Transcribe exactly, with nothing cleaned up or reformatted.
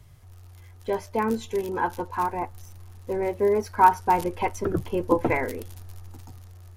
Just downstream of the Parets, the river is crossed by the Ketzin Cable Ferry.